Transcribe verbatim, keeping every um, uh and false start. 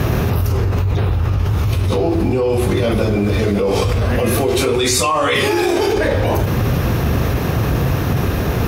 Don't know if we have that in the hymn, though. Unfortunately, sorry.